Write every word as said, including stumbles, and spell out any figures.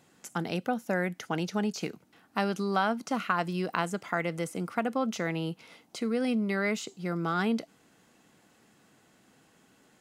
on April third, twenty twenty-two. I would love to have you as a part of this incredible journey to really nourish your mind,